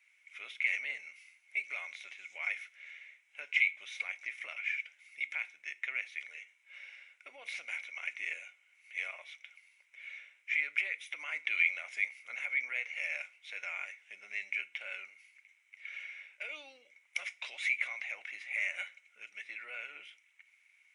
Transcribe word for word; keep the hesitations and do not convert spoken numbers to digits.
First came in. He glanced at his wife. Her cheek was slightly flushed. He patted it caressingly. "What's the matter, my dear?" he asked. "She objects to my doing nothing and having red hair," said I, in an injured tone. "Oh, of course he can't help his hair," admitted Rose.